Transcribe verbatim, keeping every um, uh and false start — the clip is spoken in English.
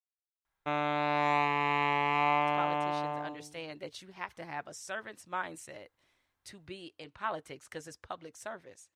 Politicians understand that you have to have a servant's mindset to be in politics because it's public service.